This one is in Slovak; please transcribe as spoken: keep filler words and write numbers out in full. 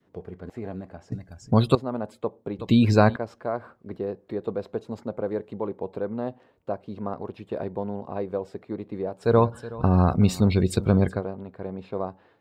poprípade firemné kasy. Môže to znamenať to pri tých zákazkách, kde tieto bezpečnostné previerky boli potrebné, takých má určite aj Bonul, aj Well Security viacero. A myslím, že vicepremiérka Veronika Remišová